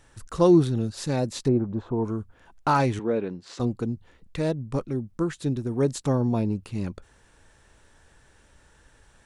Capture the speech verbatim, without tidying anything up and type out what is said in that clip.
With clothes in a sad state of disorder, eyes red and sunken, Tad Butler burst into the Red Star mining camp.